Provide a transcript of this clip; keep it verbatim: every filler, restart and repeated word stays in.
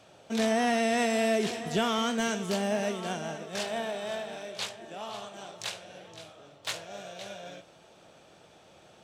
ey canım Zeynep, ey canım